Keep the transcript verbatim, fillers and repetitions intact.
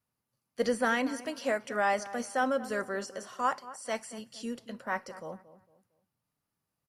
The design has been characterized by some observers as hot, sexy, cute, and practical.